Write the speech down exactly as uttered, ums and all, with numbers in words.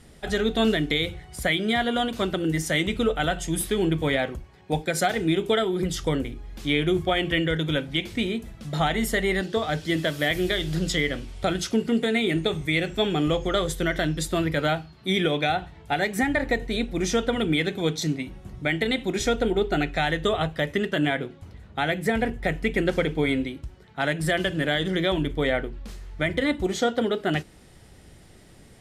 జరుగుతోందంటే సైన్యాలలోని కొంతమంది సైనికులు అలా చూస్తూ ఉండిపోయారు. ఒక్కసారి మీరు కూడా ఊహించుకోండి, ఏడు పాయింట్ రెండు అడుగుల వ్యక్తి భారీ శరీరంతో అత్యంత వేగంగా యుద్ధం చేయడం. తలుచుకుంటుంటేనే ఎంతో వీరత్వం మనలో కూడా వస్తున్నట్టు అనిపిస్తోంది కదా. ఈలోగా అలెగ్జాండర్ కత్తి పురుషోత్తముడు మీదకు వచ్చింది. వెంటనే పురుషోత్తముడు తన కాలితో ఆ కత్తిని తన్నాడు. అలెగ్జాండర్ కత్తి కింద పడిపోయింది. అలెగ్జాండర్ నిరాయుధుడిగా ఉండిపోయాడు. వెంటనే పురుషోత్తముడు తన